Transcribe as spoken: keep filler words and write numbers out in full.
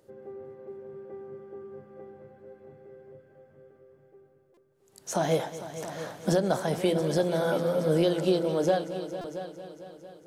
صحيح، ما زلنا خايفين وما زلنا مذقلقين وما زال